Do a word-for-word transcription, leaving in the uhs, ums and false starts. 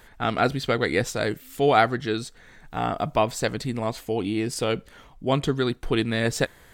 Um, as we spoke about yesterday, four averages uh, above seventy in the last four years. So one to really put in there. Set